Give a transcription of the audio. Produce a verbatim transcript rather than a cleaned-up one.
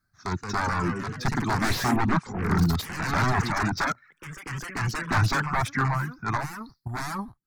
So it's uh, typical of someone in this. I don't know, it's, it's, Does that cross your mind at all? Well,